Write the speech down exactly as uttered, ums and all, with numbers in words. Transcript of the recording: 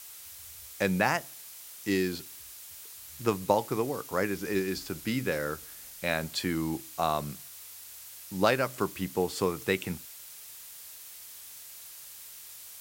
And that is the bulk of the work, right? Is is to be there and to um, light up for people so that they can